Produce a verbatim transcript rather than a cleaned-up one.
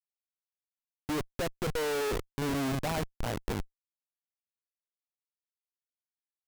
acceptable in life cycle.